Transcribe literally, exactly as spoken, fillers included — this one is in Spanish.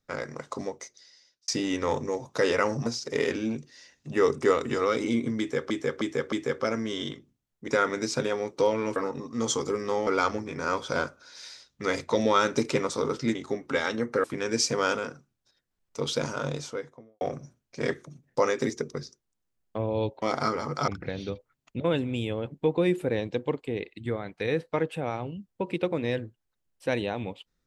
A ver, no es como que si no nos cayéramos más, él, yo, yo, yo lo i- invité, pité, pité, pité para mi, literalmente salíamos todos, los- no- nosotros no hablamos ni nada, o sea, no es como antes que nosotros mi cumpleaños, pero fines de semana, entonces, ajá, eso es como que pone triste, pues. Oh, co- Habla, habla- comprendo. No, el mío es un poco diferente porque yo antes parchaba un poquito con él. Salíamos.